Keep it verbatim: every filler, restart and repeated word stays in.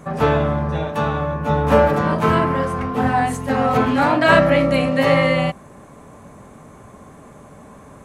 Palavras não bastam, não dá pra entender.